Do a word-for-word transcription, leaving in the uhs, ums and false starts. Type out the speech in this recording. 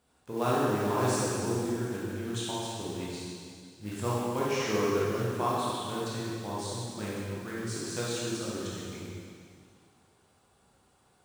The latter realized that although there had been many responsibilities, and he felt quite sure that Reddy Fox was meditating upon some plan for bringing success to his undertaking.